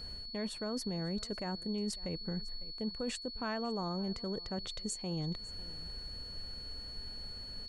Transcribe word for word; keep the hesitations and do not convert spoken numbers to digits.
Nurse Rosemary took out the newspaper, then pushed the pile along until it touched his hand.